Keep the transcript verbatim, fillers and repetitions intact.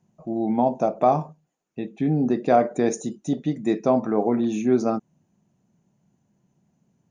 ou mantapa est une des caractéristiques typiques des temples religieux hindous.